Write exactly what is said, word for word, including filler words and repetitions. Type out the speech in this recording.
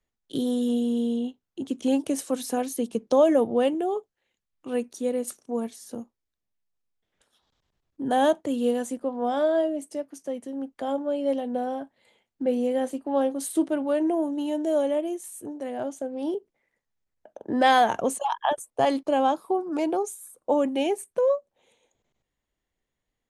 y, y que tienen que esforzarse y que todo lo bueno requiere esfuerzo. Nada te llega así como, ay, estoy acostadito en mi cama y de la nada me llega así como algo súper bueno, un millón de dólares entregados a mí. Nada, o sea, hasta el trabajo menos honesto